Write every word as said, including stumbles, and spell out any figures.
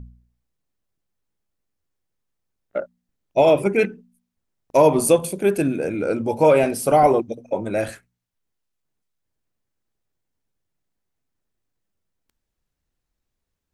اه فكره. اه بالظبط، فكره ال- ال- البقاء، يعني الصراع على البقاء من الاخر.